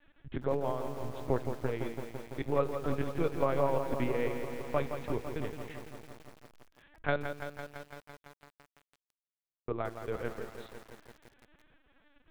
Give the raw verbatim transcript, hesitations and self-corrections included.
to go on sporting plays, it was understood by all to be a fight to a finish, and relax their efforts.